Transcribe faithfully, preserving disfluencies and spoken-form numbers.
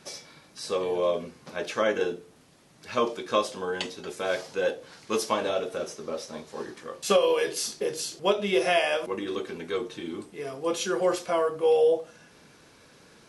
So um, I try to help the customer into the fact that let's find out if that's the best thing for your truck. So it's it's what do you have? What are you looking to go to? Yeah, what's your horsepower goal?